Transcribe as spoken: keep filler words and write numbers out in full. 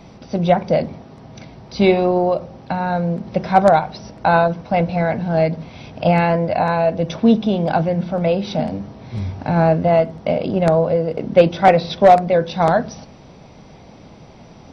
subjected to um, the cover-ups of Planned Parenthood and uh, the tweaking of information mm. uh, that, uh, you know, they try to scrub their charts.